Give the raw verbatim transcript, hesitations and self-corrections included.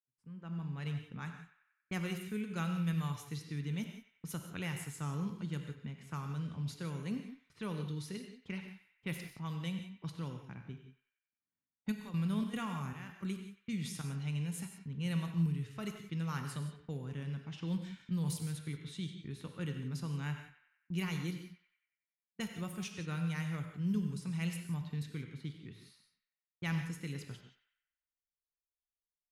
Da mamma ringte meg. Jeg var i full gang med masterstudiet mitt, og satt på lesesalen og jobbet med eksamen om stråling, stråledoser, kreft, kreftbehandling og stråleterapi. Hun kom med noen rare og litt usammenhengende setninger om at morfar ikke kunne være sånn pårørende person nå som hun skulle på sykehus og ordne med sånne greier. Dette var første gang jeg hørte noe som helst om at hun skulle på sykehus. Jeg måtte stille spørsmål.